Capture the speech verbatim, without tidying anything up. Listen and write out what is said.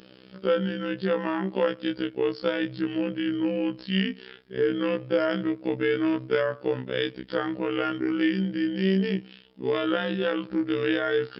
Kanino jaman ko akite ko sai jimodi nuti e no dandu ko be no da ko be ti kanko landu le indi nini wala yaltude o yaay